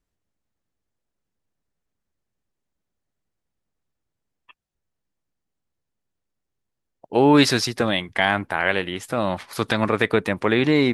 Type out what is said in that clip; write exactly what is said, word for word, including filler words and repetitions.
Uy, Sosito, me encanta. Hágale, listo. Justo tengo un ratico de tiempo libre